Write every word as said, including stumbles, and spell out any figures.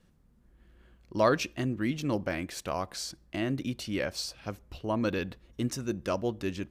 Large and regional bank stocks and E T Fs have plummeted into the double-digit